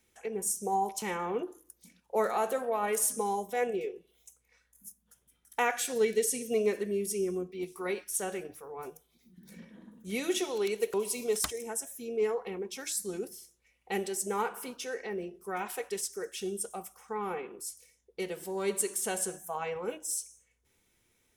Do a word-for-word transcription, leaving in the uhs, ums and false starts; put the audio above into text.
in a small town or otherwise small venue. Actually, this evening at the museum would be a great setting for one. Usually, the Cozy Mystery has a female amateur sleuth and does not feature any graphic descriptions of crimes. It avoids excessive violence